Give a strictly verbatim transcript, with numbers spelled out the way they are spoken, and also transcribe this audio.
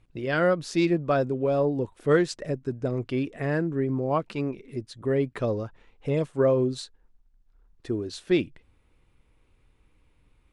The Arab seated by the well looked first at the donkey and, remarking its gray color, half rose to his feet.